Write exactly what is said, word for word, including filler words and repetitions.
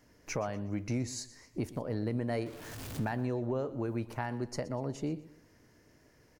try and reduce, if not eliminate, manual work where we can with technology.